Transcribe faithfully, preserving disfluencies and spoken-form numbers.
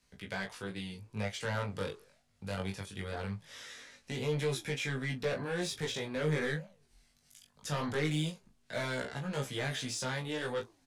be back for the next round, but that'll be tough to do without him. The Angels pitcher Reed Detmers pitched a no-hitter. Tom Brady, uh, I don't know if he actually signed yet or what